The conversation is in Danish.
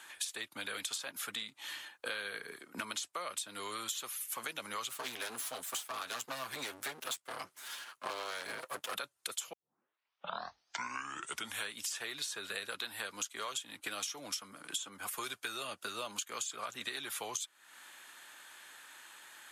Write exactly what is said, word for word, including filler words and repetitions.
statement er jo interessant, fordi øh, når man spørger til noget, så forventer man jo også at få en eller anden form for svar. Det er også meget afhængigt af, hvem der spørger. Og, og, og der, der tror at den her italesæt af det, og den her måske også en generation, som, som har fået det bedre og bedre, og måske også til ret ideelle force.